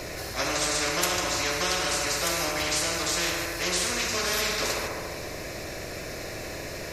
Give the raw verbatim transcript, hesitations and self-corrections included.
A nuestros hermanos y hermanas que están movilizándose en su único delito,